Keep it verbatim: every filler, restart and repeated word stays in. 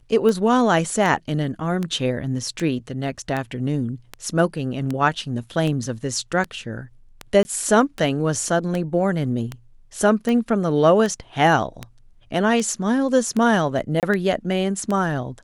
It was while I sat in an armchair in the street the next afternoon, smoking and watching the flames of this structure, that something was suddenly born in me, something from the lowest hell, and I smiled a smile that never yet man smiled.